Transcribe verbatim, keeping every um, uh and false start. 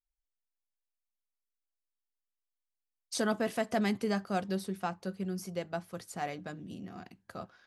Sono perfettamente d'accordo sul fatto che non si debba forzare il bambino, ecco.